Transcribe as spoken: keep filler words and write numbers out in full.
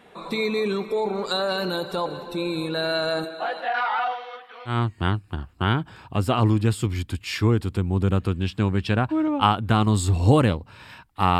رتل القرآن ترتيلا. A, za, a ľudia sú, že to čo je, toto je moderátor dnešného večera a Dano zhorel. A